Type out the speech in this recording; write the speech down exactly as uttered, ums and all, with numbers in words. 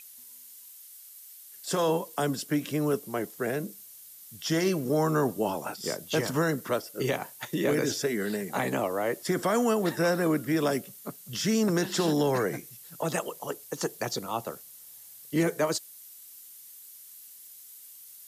So I'm speaking with my friend, J. Warner Wallace. Yeah, Jim. That's very impressive. Yeah. yeah Way to say your name. I know, right? See, if I went with that, it would be like Jean Mitchell-Laurie. oh, that oh, that's, a, that's an author. You know, that was